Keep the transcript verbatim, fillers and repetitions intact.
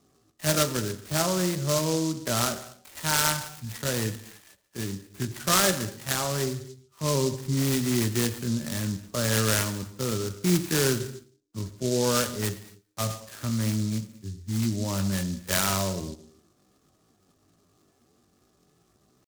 head over to tally ho dot cash and trade to, to try the Tally Ho Community Edition and play around with some of the features before its upcoming V one and D A O